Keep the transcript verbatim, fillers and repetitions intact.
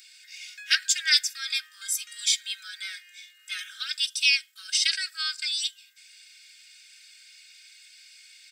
همچون اطفال بازیگوش میمانند، در حالی که عاشق واقعی